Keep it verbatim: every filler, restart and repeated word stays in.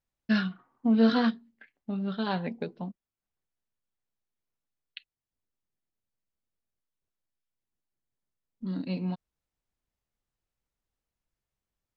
Ah, on verra, on verra avec le temps. Mmh et moi